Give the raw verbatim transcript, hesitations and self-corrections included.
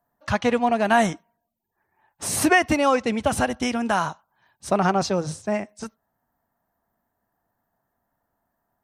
欠けるものがない。すべてにおいて満たされているんだ。その話をですね、ずっと